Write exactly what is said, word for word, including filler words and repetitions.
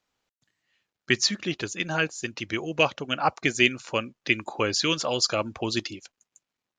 Bezüglich des Inhalts sind die Beobachtungen abgesehen von den Kohäsionsausgaben positiv.